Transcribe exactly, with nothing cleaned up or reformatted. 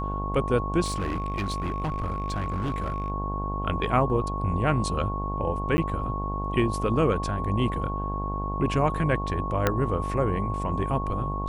but that this lake is the Upper Tanganyika, and the Albert Nyanza of Baker is the Lower Tanganyika, which are connected by a river flowing from the upper